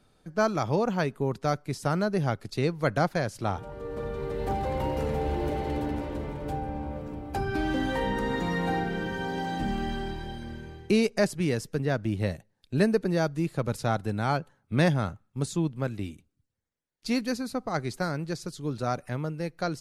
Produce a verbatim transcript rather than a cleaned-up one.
ਦਾ Lahore high court ਦਾ ਕਿਸਾਨਾਂ ਦੇ ਹੱਕ 'ਚ ਵੱਡਾ ਫੈਸਲਾ। ਇਹ ਐਸ ਬੀ ਐਸ ਪੰਜਾਬੀ ਹੈ। ਲਿੰਦ ਪੰਜਾਬ ਦੀ ਖਬਰਸਾਰ ਦੇ ਨਾਲ ਮੈਂ ਹਾਂ ਮਸੂਦ ਮੱਲੀ। Chief justice of Pakistan justice Gulzar Ahmad ਨੇ ਕੱਲ